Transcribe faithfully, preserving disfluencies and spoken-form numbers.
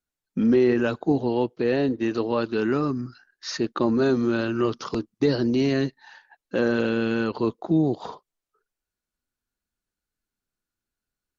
Mais la Cour européenne des droits de l'homme, c'est quand même notre dernier euh, recours.